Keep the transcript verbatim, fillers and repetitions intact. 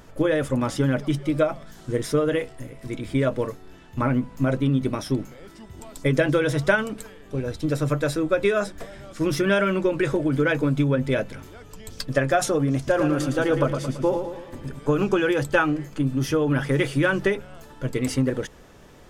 Escuela de Formación Artística del Sodre, eh, dirigida por Mar- Martín Itimazú. En tanto los stands, con las distintas ofertas educativas, funcionaron en un complejo cultural contiguo al teatro. En tal caso, Bienestar Universitario participó con un colorido stand que incluyó un ajedrez gigante perteneciente al proyecto.